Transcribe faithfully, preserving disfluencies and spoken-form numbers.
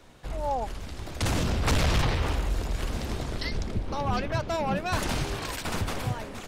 Oh. Tao vào đi mẹ, tao vào đi mẹ.